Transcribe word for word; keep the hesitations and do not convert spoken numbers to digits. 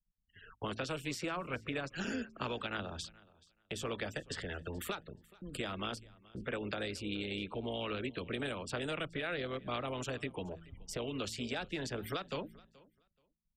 Cuando estás asfixiado, respiras a bocanadas. Eso lo que hace es generarte un flato, que además preguntaréis, ¿y, y cómo lo evito? Primero, sabiendo respirar, y ahora vamos a decir cómo. Segundo, si ya tienes el flato,